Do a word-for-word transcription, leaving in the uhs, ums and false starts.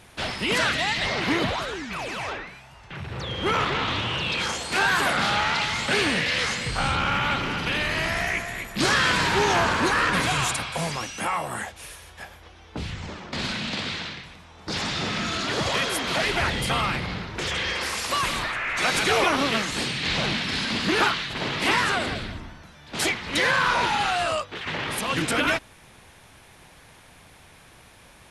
Used up all my power. It's payback time! Fight! Let's go! You done yet?